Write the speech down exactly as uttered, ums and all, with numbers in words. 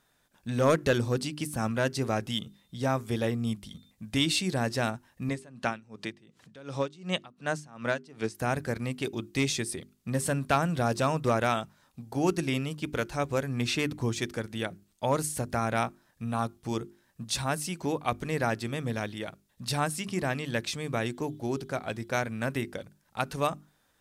Lord Dalhousie की साम्राज्यवादी या विलय नीति। देशी राजा निसंतान होते थे। डलहौजी ने अपना साम्राज्य विस्तार करने के उद्देश्य से निसंतान राजाओं द्वारा गोद लेने की प्रथा पर निषेध घोषित कर दिया और सतारा, नागपुर, झांसी को अपने राज्य में मिला लिया। झांसी की रानी लक्ष्मीबाई को गोद का अधिकार न देकर अथवा